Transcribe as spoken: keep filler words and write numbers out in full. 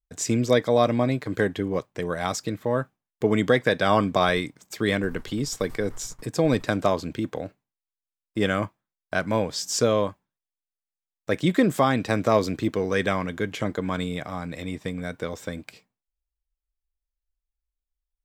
It seems like a lot of money compared to what they were asking for. But when you break that down by three hundred a piece, like it's it's only ten thousand people, you know, at most. So, like, you can find ten thousand people lay down a good chunk of money on anything that they'll think